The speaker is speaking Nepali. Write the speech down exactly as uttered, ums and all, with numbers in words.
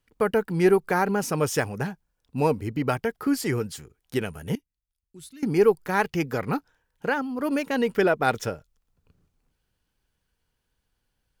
पटक मेरो कारमा समस्या हुँदा म भिपीबाट खुसी हुन्छु किनभने उसले मेरो कार ठिक गर्न राम्रो मेकानिक फेला पार्छ।